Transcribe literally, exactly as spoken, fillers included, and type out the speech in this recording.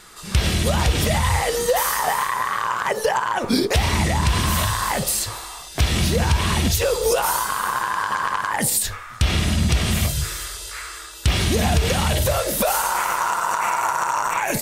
I can't live in it. Can't you rest? You're not the